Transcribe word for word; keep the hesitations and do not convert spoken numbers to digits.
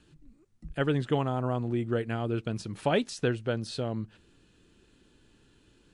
everything's going on around the league right now. There's been some fights. There's been some